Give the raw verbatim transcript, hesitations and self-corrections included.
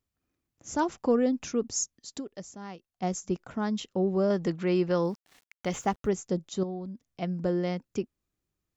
South Korean troops stood aside as they crunched over the gravel that separates the zone emblematic